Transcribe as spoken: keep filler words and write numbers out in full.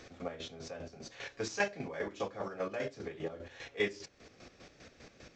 information in a sentence. The second way, which I'll cover in a later video, is